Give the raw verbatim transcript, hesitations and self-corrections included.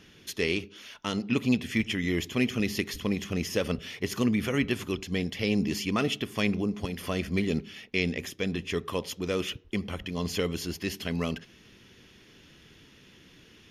Day and looking into future years twenty twenty-six, twenty twenty-seven, it's going to be very difficult to maintain this. You managed to find one point five million in expenditure cuts without impacting on services this time round.